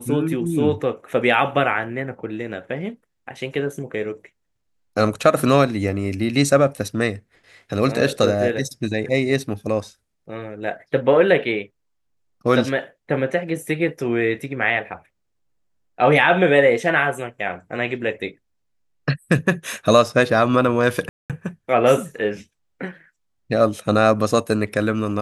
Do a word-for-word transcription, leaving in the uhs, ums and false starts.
صوتي مم. وصوتك، فبيعبر عننا كلنا، فاهم؟ عشان كده اسمه كايروكي. انا ما كنتش عارف ان هو اللي يعني ليه, ليه سبب تسمية. انا قلت اه قشطة، قلت ده لك. اسم زي اي اسم خلاص. اه لا، طب بقول لك ايه. قول طب لي. ما طب ما تحجز تيكت وتيجي معايا الحفله. او يا عم بلاش، انا عازمك يا عم، انا هجيب لك تيكت. خلاص ماشي يا عم، انا موافق. خلاص قشطة. يلا، انا اتبسطت ان اتكلمنا النهارده.